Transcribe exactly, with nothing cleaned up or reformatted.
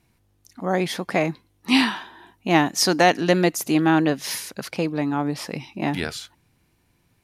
Right. Okay. Yeah. Yeah. So that limits the amount of, of cabling, obviously. Yeah. Yes.